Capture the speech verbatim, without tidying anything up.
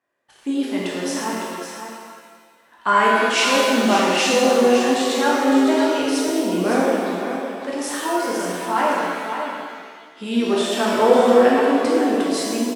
Thief into his hut. I could shake him by the shoulder and tell him that he is being murdered, that his house is on fire. He would turn over and continue to sleep.